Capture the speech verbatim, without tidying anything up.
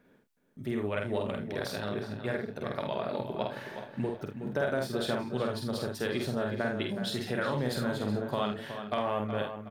viime vuoden huonoimpia. Sehän oli ihan järkyttävän kamala elokuva. Mutta tässä tosiaan unohdin sanoa, että se Islannin bändi, siis heidän omien sanojensa mukaan, um,